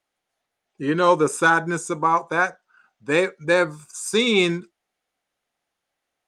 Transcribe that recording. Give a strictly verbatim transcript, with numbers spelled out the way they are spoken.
You know, the sadness about that, they they've seen